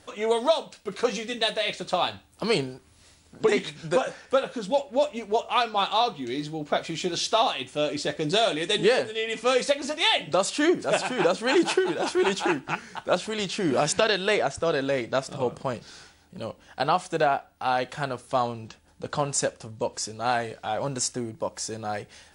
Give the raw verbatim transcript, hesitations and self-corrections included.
You were robbed because you didn't have that extra time. I mean, but they, you, the, but but because what what you what I might argue is, well, perhaps you should have started thirty seconds earlier. Then yeah. you needed thirty seconds at the end. That's true. That's true. That's really true. That's really true. That's really true. I started late. I started late. That's the oh. whole point, you know. And after that, I kind of found the concept of boxing. I I understood boxing. I